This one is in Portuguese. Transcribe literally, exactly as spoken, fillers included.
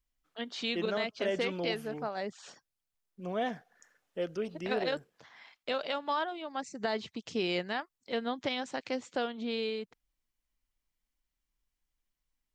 Antigo, Ele não é né? um Tinha prédio certeza de novo, falar isso. não é? É Eu, eu, doideira. eu, eu moro em uma cidade pequena, eu não tenho essa questão de